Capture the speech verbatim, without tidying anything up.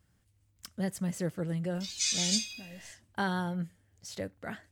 That's my surfer lingo, Len. Nice. Um, stoked, brah.